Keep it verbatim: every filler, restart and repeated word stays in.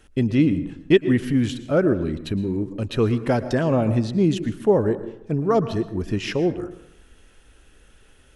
Indeed, it refused utterly to move until he got down on his knees before it and rubbed it with his shoulder.